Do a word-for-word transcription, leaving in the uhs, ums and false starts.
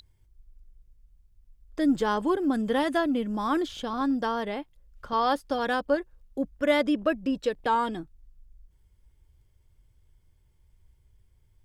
तंजावुर मंदरै दा निर्माण शानदार ऐ, खास तौरा पर उप्परै दी बड्डी चट्टान।